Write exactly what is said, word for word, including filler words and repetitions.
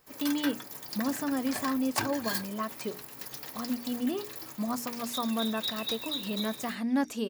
तिमी मसँग रिसाउने छौ भन्ने लाग्थ्यो अनि तिमीले मसँग सम्बन्ध काटेको हेर्न चाहन्नथे।